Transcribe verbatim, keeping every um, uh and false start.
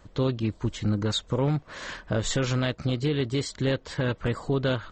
в итоге Путин и «Газпром». Все же на этой неделе десять лет прихода